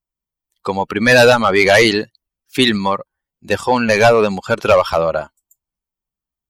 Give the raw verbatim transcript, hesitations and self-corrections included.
Como primera dama Abigail, Fillmore dejó un legado de mujer trabajadora.